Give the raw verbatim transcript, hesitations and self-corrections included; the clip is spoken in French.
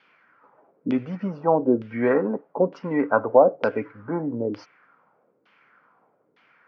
Les divisions de Buell continuaient à droite avec Bull Nelson.